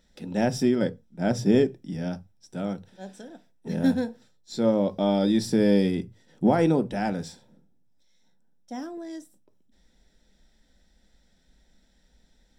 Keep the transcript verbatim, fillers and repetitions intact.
Can that say like that's it? Yeah, it's done. That's it. Yeah. So uh, you say why you know Dallas? Dallas.